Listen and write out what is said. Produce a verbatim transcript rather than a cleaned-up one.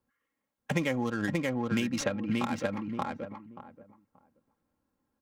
I think I ordered. I think I ordered maybe seventy, maybe seventy-five.